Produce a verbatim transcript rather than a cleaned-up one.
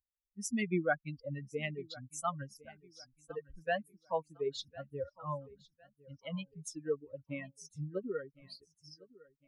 This may be reckoned an advantage in some respects, but it prevents the cultivation of their own and any considerable advance in literary pursuits.